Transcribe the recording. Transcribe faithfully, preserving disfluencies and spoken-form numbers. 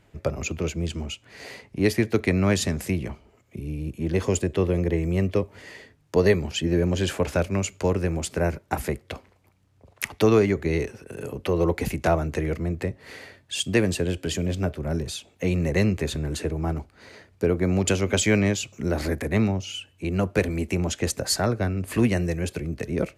para nosotros mismos. Y es cierto que no es sencillo y, y lejos de todo engreimiento podemos y debemos esforzarnos por demostrar afecto. Todo ello que, todo lo que citaba anteriormente deben ser expresiones naturales e inherentes en el ser humano, pero que en muchas ocasiones las retenemos y no permitimos que éstas salgan, fluyan de nuestro interior.